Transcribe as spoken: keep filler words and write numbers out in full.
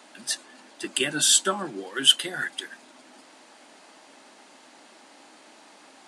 to get a Star Wars character.